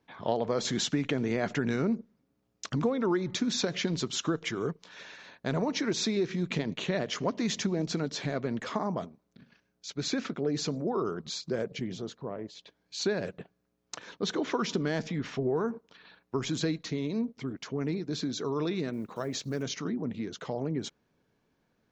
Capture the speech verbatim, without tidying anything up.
all of us who speak in the afternoon. I'm going to read two sections of Scripture, and I want you to see if you can catch what these two incidents have in common, specifically some words that Jesus Christ said. Let's go first to Matthew four, verses eighteen through twenty. This is early in Christ's ministry when he is calling his